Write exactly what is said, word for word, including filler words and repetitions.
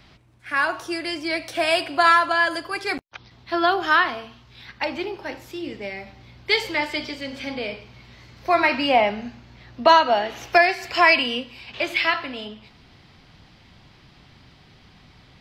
How cute is your cake, Baba? Look what you're... Hello, hi. I didn't quite see you there. This message is intended for my B M. Baba's first party is happening